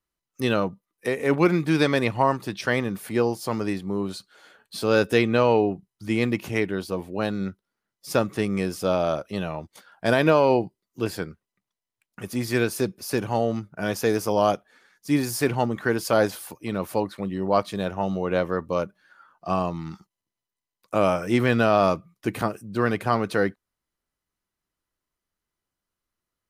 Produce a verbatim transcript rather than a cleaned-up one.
you know, it, it wouldn't do them any harm to train and feel some of these moves so that they know the indicators of when something is, uh, you know, and I know, listen, it's easy to sit, sit home. And I say this a lot. It's easy to sit home and criticize, you know, folks when you're watching at home or whatever. But um, uh, even uh, the during the commentary,